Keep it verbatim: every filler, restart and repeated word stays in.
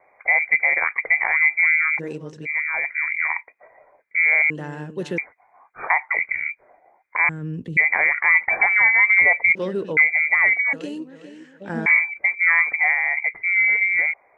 They're able to be, and, uh, which is um, people who open uh,